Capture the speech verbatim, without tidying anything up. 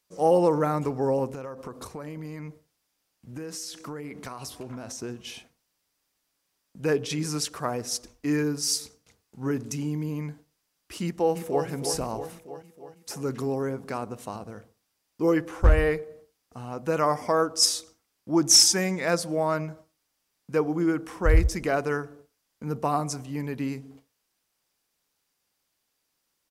all around the world that are proclaiming this great gospel message that Jesus Christ is redeeming people for himself to the glory of God the Father. Lord, we pray uh, that our hearts would sing as one, that we would pray together in the bonds of unity,